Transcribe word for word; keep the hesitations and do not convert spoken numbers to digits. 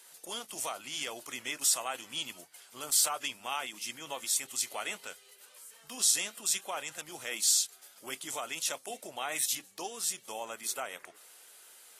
Quanto valia o primeiro salário mínimo, lançado em maio de mil novecentos e quarenta? duzentos e quarenta mil réis, o equivalente a pouco mais de doze dólares da época.